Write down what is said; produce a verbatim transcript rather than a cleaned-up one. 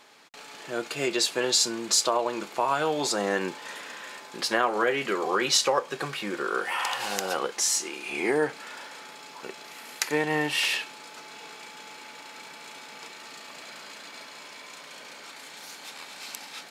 Okay, just finished installing the files and it's now ready to restart the computer. Uh, let's see here. Click finish.